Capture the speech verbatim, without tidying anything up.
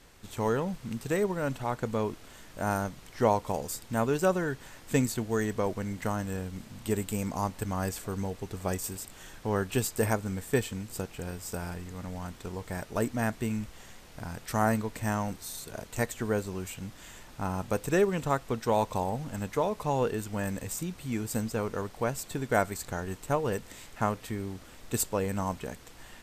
Tutorial, and today we're going to talk about uh, draw calls. Now there's other things to worry about when trying to get a game optimized for mobile devices, or just to have them efficient, such as uh, you're going to want to look at light mapping, uh, triangle counts, uh, texture resolution. Uh, but today we're going to talk about draw call, and a draw call is when a C P U sends out a request to the graphics card to tell it how to display an object.